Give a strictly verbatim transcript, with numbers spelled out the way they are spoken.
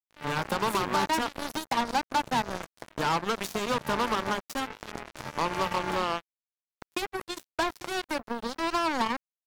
Ya tamam anlatacağım. Anlat bakalım. Ya abla bir şey yok, tamam anlatacağım. Allah Allah.